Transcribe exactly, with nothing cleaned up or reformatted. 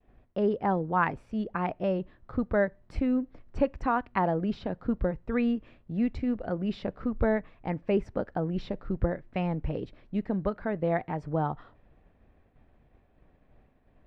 A L Y C I A Cooper two, TikTok at Alicia Cooper three, YouTube Alicia Cooper, and Facebook Alicia Cooper fan page. You can book her there as well.